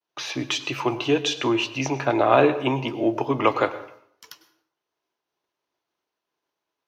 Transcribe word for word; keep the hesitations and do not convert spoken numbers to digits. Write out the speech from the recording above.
Xyt diffundiert durch diesen Kanal in die obere Glocke.